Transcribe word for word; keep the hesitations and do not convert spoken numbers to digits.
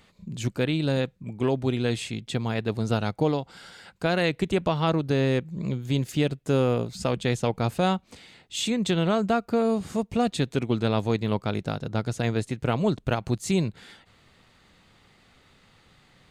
jucăriile, globurile și ce mai e de vânzare acolo, care, cât e paharul de vin fiert sau ceai sau cafea și, în general, dacă vă place târgul de la voi din localitate, dacă s-a investit prea mult, prea puțin.